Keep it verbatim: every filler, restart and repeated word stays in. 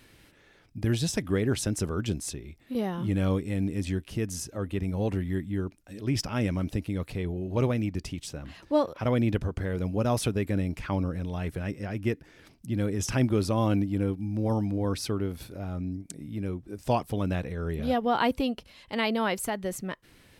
there's just a greater sense of urgency. Yeah. You know, and as your kids are getting older, you're, you're, at least I am, I'm thinking, okay, well, what do I need to teach them? Well, how do I need to prepare them? What else are they going to encounter in life? And I, I get, you know, as time goes on, you know, more and more sort of, um, you know, thoughtful in that area. Yeah. Well, I think, and I know I've said this